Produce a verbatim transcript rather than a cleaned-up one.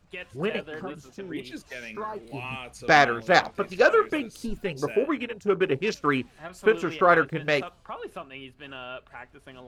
gets when it comes to Reach getting lots of batters out. But the other big key thing, before we get into a bit of history, Absolutely. Spencer Strider can make... probably something he's been uh, practicing a lot.